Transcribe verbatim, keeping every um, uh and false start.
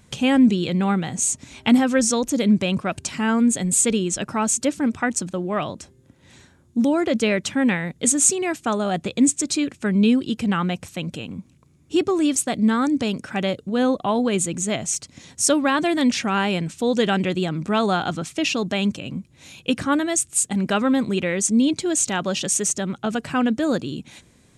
can be enormous and have resulted in bankrupt towns and cities across different parts of the world. Lord Adair Turner is a senior fellow at the Institute for New Economic Thinking. He believes that non-bank credit will always exist, so rather than try and fold it under the umbrella of official banking, economists and government leaders need to establish a system of accountability